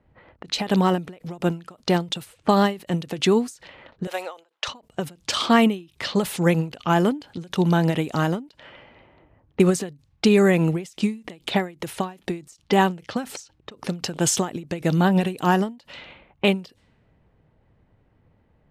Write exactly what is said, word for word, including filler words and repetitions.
The Chatham Island black robin got down to five individuals living on the top of a tiny cliff-ringed island, Little Mangere Island. There was a daring rescue. They carried the five birds down the cliffs, took them to the slightly bigger Mangere Island, and